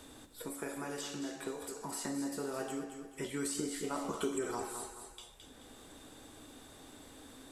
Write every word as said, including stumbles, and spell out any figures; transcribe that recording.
Son frère Malachi McCourt, ancien animateur de radio, est lui aussi écrivain autobiographe.